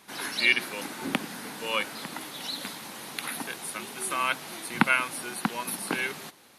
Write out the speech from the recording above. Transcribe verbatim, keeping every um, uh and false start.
Beautiful. Good boy. Sit, stand to the side. Two bounces. One, two.